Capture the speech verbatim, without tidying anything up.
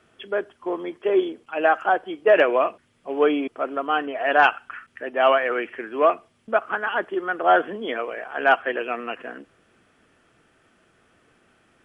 تبت كوميتي علاقاتي دروة وي برلمان العراق كداوائي ويكردوا بقناعتي من غازنية وعلاقة لغنى كانت